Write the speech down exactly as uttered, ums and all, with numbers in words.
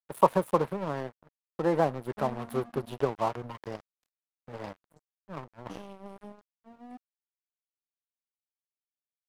それそれ、それ以外の時間はずっと授業があるので、えーうん